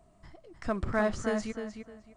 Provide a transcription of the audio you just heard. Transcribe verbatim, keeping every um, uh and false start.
compresses your